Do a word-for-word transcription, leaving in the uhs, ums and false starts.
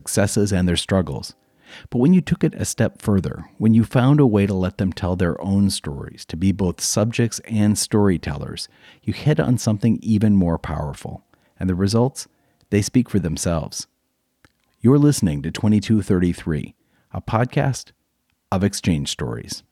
successes and their struggles. But when you took it a step further, when you found a way to let them tell their own stories, to be both subjects and storytellers, you hit on something even more powerful. And the results? They speak for themselves. You're listening to twenty-two thirty-three, a podcast of exchange stories.